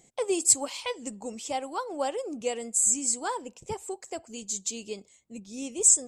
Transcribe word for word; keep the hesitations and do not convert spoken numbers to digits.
ad yettweḥḥed deg umkerwa war aneggren n tzizwa deg tafukt akked yijeǧǧigen deg yidis n